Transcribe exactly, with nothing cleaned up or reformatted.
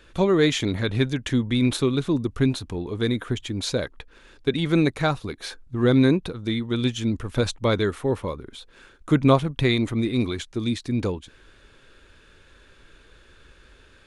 Toleration had hitherto been so little the principle of any Christian sect that even the Catholics, the remnant of the religion professed by their forefathers, could not obtain from the English the least indulgence.